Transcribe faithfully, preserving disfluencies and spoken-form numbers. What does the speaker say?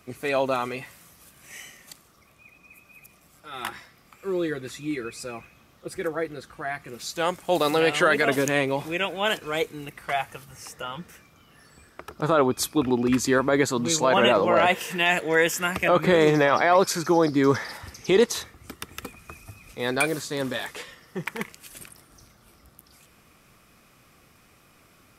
He failed on me uh, earlier this year, so let's get it right in this crack in the stump. Hold on, let me no, make sure I got a good angle. We don't want it right in the crack of the stump. I thought it would split a little easier, but I guess I'll just we slide right out of the way. I connect, where it's not going to Okay, move. Now Alex is going to hit it, and I'm going to stand back.